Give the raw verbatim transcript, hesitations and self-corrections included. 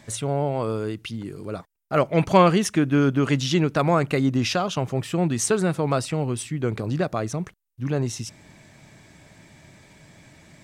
Euh, et puis, euh, voilà. Alors, on prend un risque de, de rédiger notamment un cahier des charges en fonction des seules informations reçues d'un candidat, par exemple, d'où la nécessité